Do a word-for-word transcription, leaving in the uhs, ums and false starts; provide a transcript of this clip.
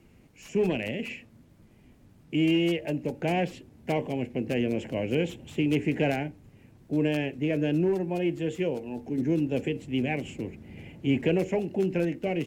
s'ho mereix i, en tot cas, tal com es plantegen les coses, significarà una, diguem, de normalització en el conjunt de fets diversos i que no són contradictoris